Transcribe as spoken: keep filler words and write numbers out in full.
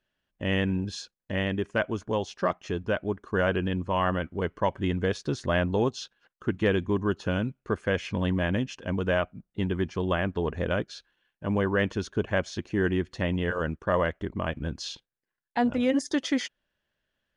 And, and if that was well structured, that would create an environment where property investors, landlords, could get a good return, professionally managed and without individual landlord headaches, and where renters could have security of tenure and proactive maintenance. And the institution